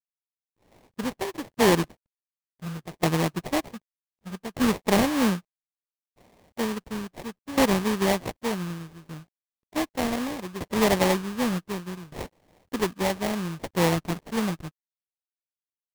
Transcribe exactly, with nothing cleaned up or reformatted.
И вы стали спорить. Они поставили опечатку, а вы такие странные. Только теперь Оливия вспомнила ее. Это она регистрировала ее на первый раз. Перед глазами стояла картина,